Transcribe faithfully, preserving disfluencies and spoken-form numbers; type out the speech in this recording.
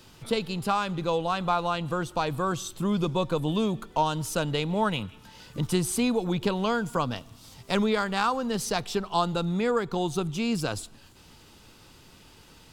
taking time to go line by line, verse by verse through the book of Luke on Sunday morning and to see what we can learn from it. And we are now in this section on the miracles of Jesus.